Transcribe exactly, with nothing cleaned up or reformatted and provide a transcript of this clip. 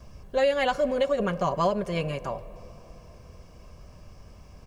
แล้วยังไงแล้วคือมึงได้คุยกับมันต่อป่ะว่ามันจะยังไงต่อ